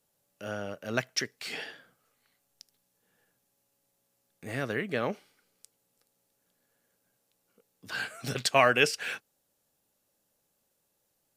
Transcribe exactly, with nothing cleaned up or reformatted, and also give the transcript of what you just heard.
uh, electric. Yeah, there you go. The TARDIS.